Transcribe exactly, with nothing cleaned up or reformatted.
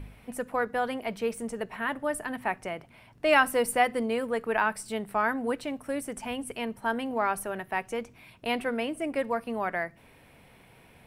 Support building adjacent to the pad was unaffected. They also said the new liquid oxygen farm, which includes the tanks and plumbing, were also unaffected and remains in good working order.